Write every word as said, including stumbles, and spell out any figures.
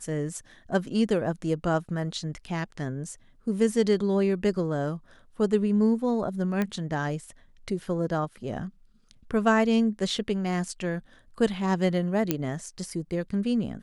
of either of the above-mentioned captains who visited Lawyer Bigelow for the removal of the merchandise to Philadelphia, providing the shipping master could have it in readiness to suit their convenience.